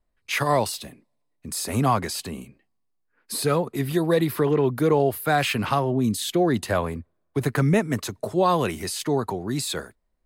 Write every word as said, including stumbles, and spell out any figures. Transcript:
Charleston, and Saint Augustine. So, if you're ready for a little good old-fashioned Halloween storytelling with a commitment to quality historical research,